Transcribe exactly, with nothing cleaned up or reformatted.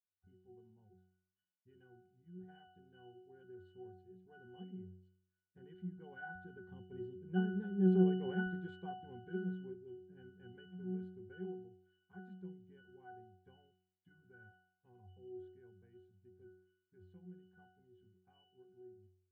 people the most. You know, you have to know where their source is, where the money is. And if you go after the companies, not, not necessarily go after, just stop doing business with them and, and make the list available. I just don't get why they don't do that on a whole scale basis, because there's so many companies who outwardly